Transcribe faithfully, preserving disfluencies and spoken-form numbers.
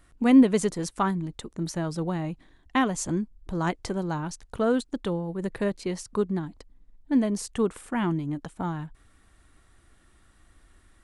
When the visitors finally took themselves away, Allison, polite to the last, closed the door with a courteous good night, and then stood frowning at the fire.